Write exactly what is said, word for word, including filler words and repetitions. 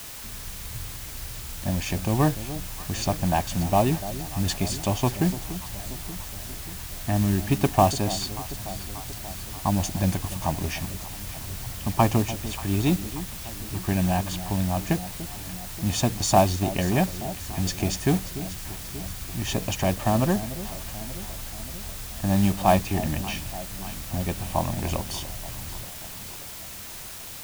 Then we shift over, we select the maximum value, in this case it's also three, and we repeat the process, almost identical for convolution. On PyTorch it's pretty easy. You create a max pooling object, and you set the size of the area, in this case two, you set a stride parameter, and then you apply it to your image, and you get the following results.